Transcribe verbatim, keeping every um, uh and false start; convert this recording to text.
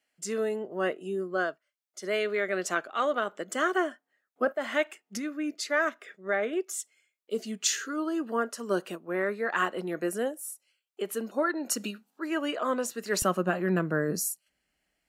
doing what you love. Today we are going to talk all about the data. What the heck do we track, right? If you truly want to look at where you're at in your business, it's important to be really honest with yourself about your numbers.